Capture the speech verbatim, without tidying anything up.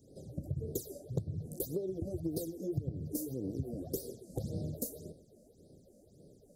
Very, it must be very even, even, even.